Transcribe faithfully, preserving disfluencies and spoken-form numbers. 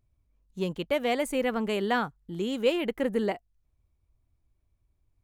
என்கிட்ட வேலை செய்றவங்க எல்லாம் லீவே எடுக்கறது இல்ல.